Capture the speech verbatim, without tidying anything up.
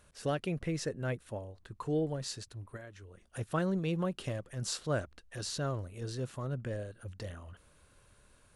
slacking pace at nightfall to cool my system gradually. I finally made my camp and slept as soundly as if on a bed of down.